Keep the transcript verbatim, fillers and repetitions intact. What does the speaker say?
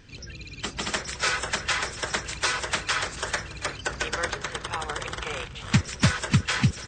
Emergency power engaged.